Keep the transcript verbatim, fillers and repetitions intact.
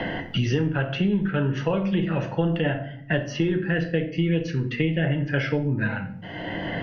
Die Sympathien können folglich aufgrund der Erzählperspektive zum Täter hin verschoben werden.